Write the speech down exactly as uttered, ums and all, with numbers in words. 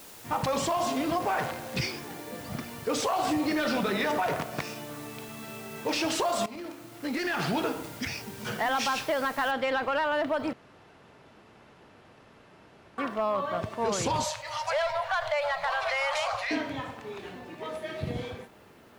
Rapaz, eu sozinho, rapaz. Eu sozinho, ninguém me ajuda aí, rapaz. Oxe, eu sozinho, ninguém me ajuda. Ela bateu na cara dele, agora ela levou de, de volta. Foi. Eu sozinho, rapaz. Eu nunca dei na cara dele.